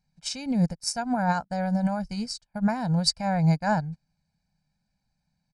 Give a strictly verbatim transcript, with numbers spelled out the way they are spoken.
She knew that somewhere out there in the northeast her man was carrying a gun.